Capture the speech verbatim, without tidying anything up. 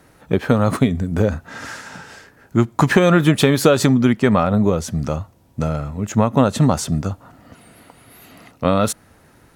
표현하고 있는데 그, 그 표현을 좀 재밌어 하시는 분들이 꽤 많은 것 같습니다. 네, 오늘 주말권 아침 맞습니다. 아,